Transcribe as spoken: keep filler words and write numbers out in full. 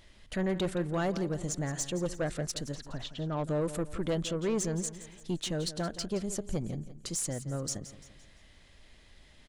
Turner differed widely with his master with reference to this question, although for prudential reasons he chose not to give his opinion to said Mosen.